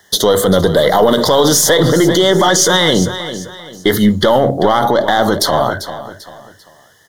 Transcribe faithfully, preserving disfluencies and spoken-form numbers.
Story for another day. I want to close this segment again by saying, if you don't rock with Avatar,